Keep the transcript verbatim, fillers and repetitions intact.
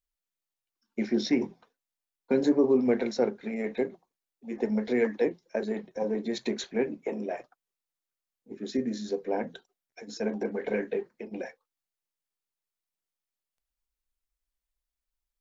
If you see, consumable metals are created with a material type as I, as I just explained, N lag. If you see, this is a plant, I select the material type N lag.